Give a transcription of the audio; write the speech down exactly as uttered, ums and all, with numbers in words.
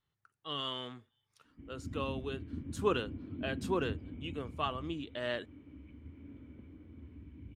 Um, let's go with Twitter. At Twitter, you can follow me at